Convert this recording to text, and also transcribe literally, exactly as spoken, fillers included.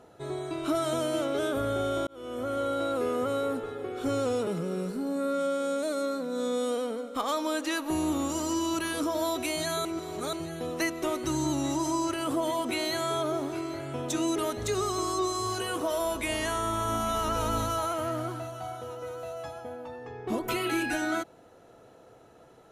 हाँ मजबूर हो गया ते तो दूर हो गया, चूरो चूर हो गया। हो केड़ी गल्लां